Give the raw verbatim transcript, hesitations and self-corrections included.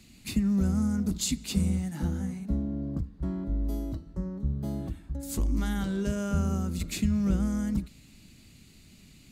You can run, but you can't hide from my love. You can run. You